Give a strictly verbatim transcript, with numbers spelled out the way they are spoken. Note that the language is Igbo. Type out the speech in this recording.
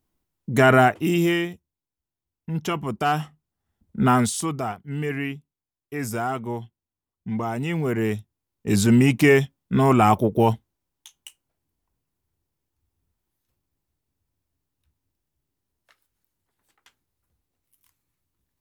gara ihe nchọpụta na nsụda mmiri Ezeagụ mgbe anyị nwere ezumike n'ụlọ akwụkwọ.